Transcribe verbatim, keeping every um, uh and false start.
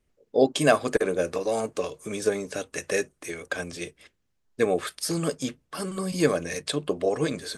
大きなホテルがドドーンと海沿いに立っててっていう感じ。でも普通の一般の家はね、ちょっとボロいんです